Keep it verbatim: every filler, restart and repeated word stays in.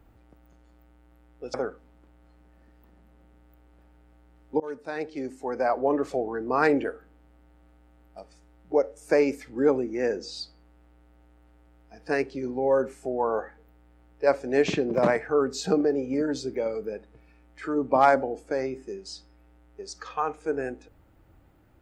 Let's pray. Lord, thank you for that wonderful reminder of what faith really is. I thank you, Lord, for definition that I heard so many years ago, that true Bible faith is, is confident